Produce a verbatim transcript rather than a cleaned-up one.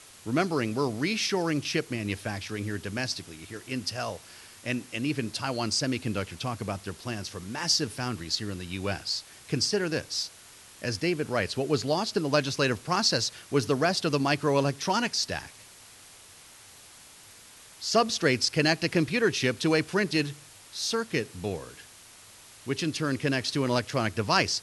Remembering we're reshoring chip manufacturing here domestically. You hear Intel and, and even Taiwan Semiconductor talk about their plans for massive foundries here in the U S. Consider this. As David writes, what was lost in the legislative process was the rest of the microelectronics stack. Substrates connect a computer chip to a printed circuit board, which in turn connects to an electronic device.